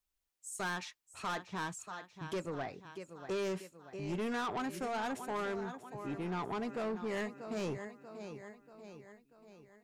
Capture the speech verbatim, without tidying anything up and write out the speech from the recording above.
slash podcast giveaway. If you do not want to fill out a form, if you do not want to go here, hey,